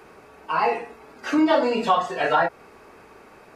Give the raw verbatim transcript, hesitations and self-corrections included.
I Kundalini talks it as I